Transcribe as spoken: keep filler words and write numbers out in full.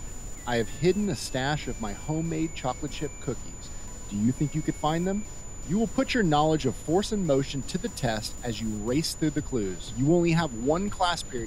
I have hidden a stash of my homemade chocolate chip cookies. Do you think you could find them? You will put your knowledge of force and motion to the test as you race through the clues. You only have one class period